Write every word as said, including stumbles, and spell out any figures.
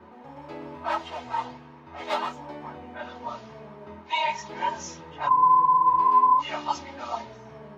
The experience can be hospitalized.